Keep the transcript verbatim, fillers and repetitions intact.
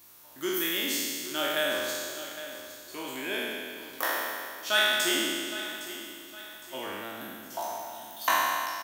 The good thing is, no handles. So all we do, shake the tin.